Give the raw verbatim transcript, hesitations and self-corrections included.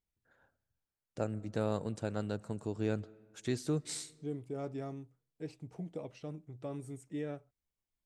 dann wieder untereinander konkurrieren. Verstehst du? Stimmt, ja, die haben echt einen Punkteabstand und dann sind es eher